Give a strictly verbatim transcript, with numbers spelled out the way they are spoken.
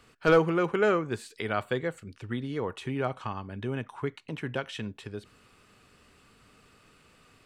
Hello, hello, hello. This is Adolf Vega from three D or two D dot com and doing a quick introduction to this